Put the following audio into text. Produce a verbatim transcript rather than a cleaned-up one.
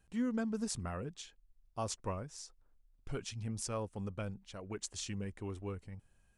"Do you remember this marriage?" asked Bryce, perching himself on the bench at which the shoemaker was working.